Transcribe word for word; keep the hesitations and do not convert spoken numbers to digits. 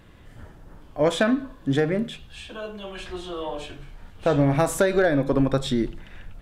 osiem? dziewięć? Średnio myślę, że osiem. 多分はっさいぐらいの子供たち